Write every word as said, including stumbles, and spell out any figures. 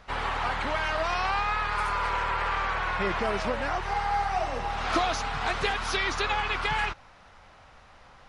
Aguero! Here goes Ronaldo! Cross, and Dempsey's denied again!